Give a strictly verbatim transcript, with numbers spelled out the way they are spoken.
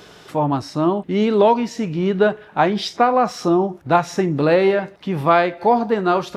formação e logo em seguida a instalação da assembleia que vai coordenar os